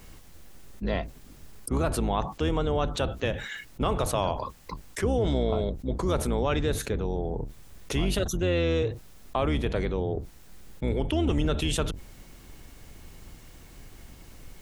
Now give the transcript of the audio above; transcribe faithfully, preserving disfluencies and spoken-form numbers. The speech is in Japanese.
ね、くがつもあっという間に終わっちゃって、なんかさ、今日も、はい、もうくがつの終わりですけど、T シャツで歩いてたけど、もうほとんどみんな T シャツ